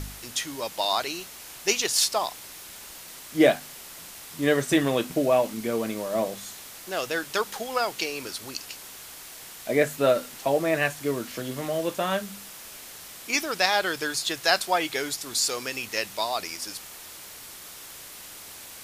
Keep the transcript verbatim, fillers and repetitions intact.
into a body, they just stop. Yeah. You never see them really pull out and go anywhere else. No, their their pull-out game is weak. I guess the tall man has to go retrieve them all the time? Either that, or there's just... That's why he goes through so many dead bodies, is